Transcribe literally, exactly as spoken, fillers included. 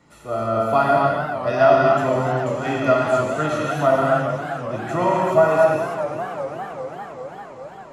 uh, fire, allow the drone to lay down suppression fire. The drone fires